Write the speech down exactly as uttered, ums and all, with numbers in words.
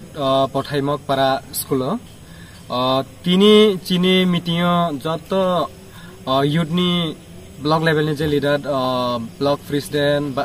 पठाइमक पारा स्कुल तिनी चिनी मिटिङ जत युथनी ब्लक लेभल नि चाहिँ लिडर ब्लक प्रेसिडेन्ट